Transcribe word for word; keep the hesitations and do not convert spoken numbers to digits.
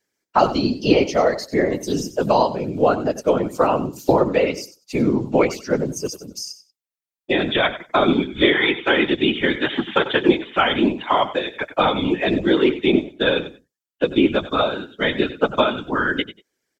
how the E H R experience is evolving, one that's going from form-based to voice-driven systems. Yeah, Jack, I'm very excited to be here. This is such an exciting topic, um, and really seems to, to be the buzz, right? It's the buzzword